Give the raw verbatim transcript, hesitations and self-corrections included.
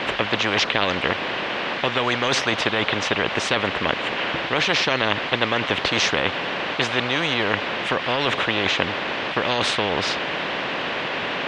of the Jewish calendar, although we mostly today consider it the seventh month. Rosh Hashanah in the month of Tishrei is the new year for all of creation, for all souls.